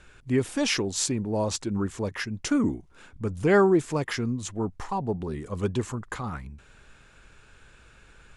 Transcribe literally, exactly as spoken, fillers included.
The officials seemed lost in reflection too, but their reflections were probably of a different kind.